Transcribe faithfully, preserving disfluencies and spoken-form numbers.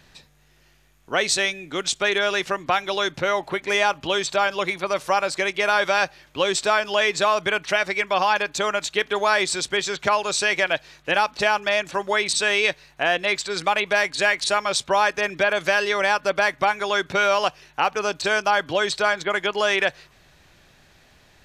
Racing, good speed early from Bungaloo Pearl, quickly out. Bluestone looking for the front, it's going to get over. Bluestone leads, oh, a bit of traffic in behind it too, and it skipped away. Suspicious Cold a second, then Uptown Man from We See. Uh, next is Moneybag Zach, Summer Sprite, then Better Value, and out the back Bungaloo Pearl. Up to the turn though, Bluestone's got a good lead.